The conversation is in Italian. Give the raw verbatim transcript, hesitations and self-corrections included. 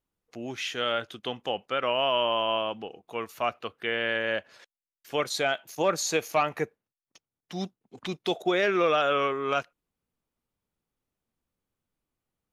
push e tutto un po', però boh, col fatto che forse, forse fa anche tu, tutto quello la, la